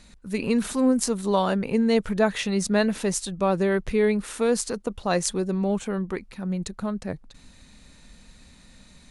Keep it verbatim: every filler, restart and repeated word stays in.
The influence of lime in their production is manifested by their appearing first at the place where the mortar and brick come into contact.